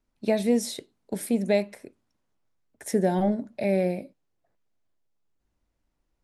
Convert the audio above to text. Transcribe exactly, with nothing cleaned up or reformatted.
E às vezes o feedback que te dão é